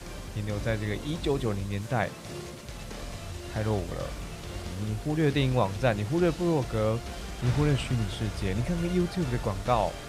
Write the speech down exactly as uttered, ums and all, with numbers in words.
停留在这个一九九零年代，太落伍了。你忽略电影网站，你忽略部落格，你忽略虚拟世界，你看看 YouTube 的广告，